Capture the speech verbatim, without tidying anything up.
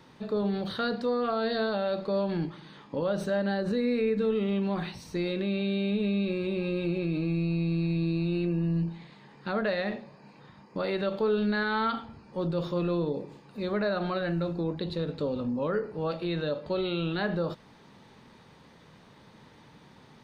خطاياكم وسنزيد المحسنين. അവിടെ വഇദ ഖുൽനാ ഉദ്ഖുലു ഇവിടെ നമ്മൾ രണ്ടും കൂട്ടിച്ചേർത്ത് ഓതുമ്പോൾ വഇദ ഖുൽനാ